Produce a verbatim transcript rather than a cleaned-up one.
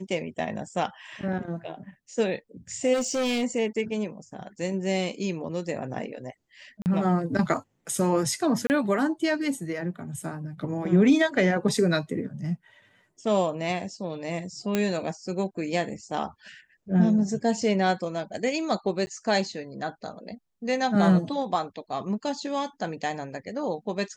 見てみたいなさ、うん。なんか、そういう、精神衛生的にもさ、全然いいものではないよね。まあ、うん、なんか、そう、しかもそれをボランティアベースでやるからさ、なんかもうようん。りなんかややこしくなってるよね。そうね、そうね。そういうのがすごく嫌でさ、あ、難うん、しいなと、なんか。で、今個別回収になったのね。で、なんかあの、うん、当番とか、昔はあったみたいなんだけど、個別